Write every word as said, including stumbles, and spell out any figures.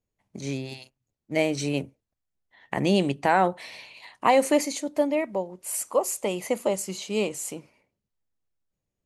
de, né, de anime e tal. Aí eu fui assistir o Thunderbolts. Gostei. Você foi assistir esse?